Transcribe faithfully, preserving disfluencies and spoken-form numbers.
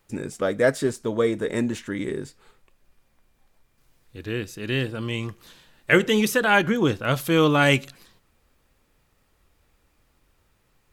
business. Like, that's just the way the industry is. It is. It is. I mean, everything you said, I agree with. I feel like